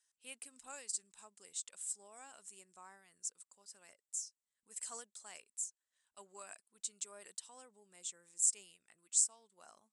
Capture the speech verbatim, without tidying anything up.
He had composed and published a flora of the environs of Cauteretz, with coloured plates, a work which enjoyed a tolerable measure of esteem and which sold well.